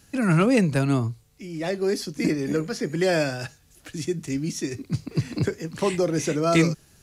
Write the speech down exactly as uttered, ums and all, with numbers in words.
¿Eran los noventa o no? Y algo de eso tiene. Lo que pasa es que pelea presidente y vice, fondo reservado.